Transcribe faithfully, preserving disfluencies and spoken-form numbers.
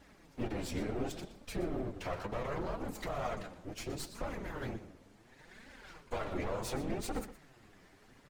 It is used to talk about our love of God, which is primary. But we also use it